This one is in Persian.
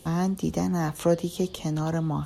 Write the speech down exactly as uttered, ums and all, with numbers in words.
من دیدن افرادی که کنار ما